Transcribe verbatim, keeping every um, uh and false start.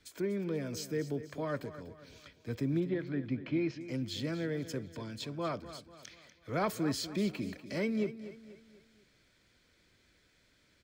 extremely unstable particle that immediately decays and generates a bunch of others. Roughly speaking, any